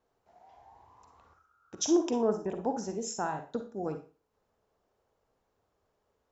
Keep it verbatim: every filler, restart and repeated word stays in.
почему кино sberbox зависает тупой